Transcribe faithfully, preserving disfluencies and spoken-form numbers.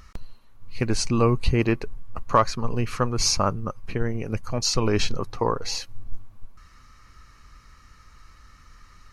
It is located approximately from the Sun, appearing in the constellation of Taurus.